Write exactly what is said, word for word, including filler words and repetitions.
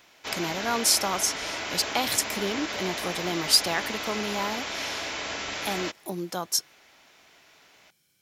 Naar de Randstad. Dus echt krimp en het wordt alleen maar sterker de komende jaren. En omdat